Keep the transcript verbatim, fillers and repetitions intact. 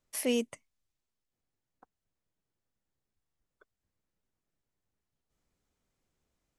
Fit.